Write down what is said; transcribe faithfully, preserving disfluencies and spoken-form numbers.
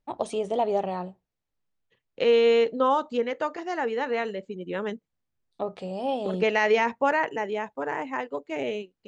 ¿no? O si es de la vida real. Eh, no, tiene toques de la vida real, definitivamente. Ok. Porque la diáspora, la diáspora es algo que,